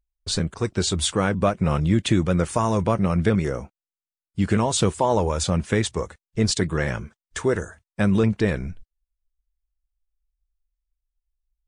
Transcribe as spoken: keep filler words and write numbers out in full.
And click the subscribe button on YouTube and the follow button on Vimeo. You can also follow us on Facebook, Instagram, Twitter, and LinkedIn.